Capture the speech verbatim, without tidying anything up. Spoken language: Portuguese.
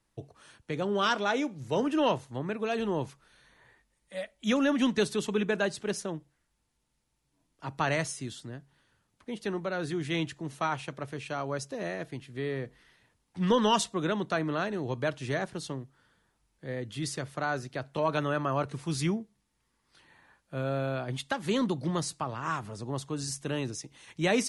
Pegar um ar lá e vamos de novo, vamos mergulhar de novo. É, e eu lembro de um texto teu sobre liberdade de expressão. Aparece isso, né? Porque a gente tem no Brasil gente com faixa para fechar o S T F, a gente vê... No nosso programa, o Timeline, o Roberto Jefferson é, disse a frase que a toga não é maior que o fuzil. Uh, a gente tá vendo algumas palavras, algumas coisas estranhas, assim. E aí